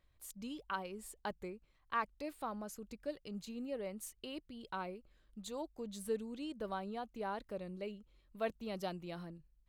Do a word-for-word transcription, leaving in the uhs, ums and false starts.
DIs ਅਤੇ active pharmaceutical ingredients API ਜੋ ਕੁਝ ਜ਼ਰੂਰੀ ਦਵਾਈਆਂ ਤਿਆਰ ਕਰਨ ਲਈ ਵਰਤੀਆਂ ਜਾਂਦੀਆਂ ਹਨ।